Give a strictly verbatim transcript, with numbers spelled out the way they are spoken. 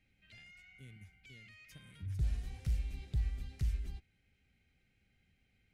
in in time.